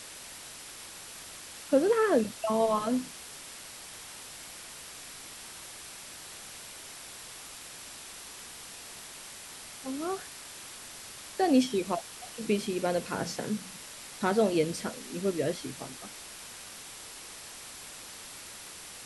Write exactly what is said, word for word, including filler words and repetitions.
可是它很高啊。啊，但你喜欢就比起一般的爬山，爬这种岩场，你会比较喜欢吧？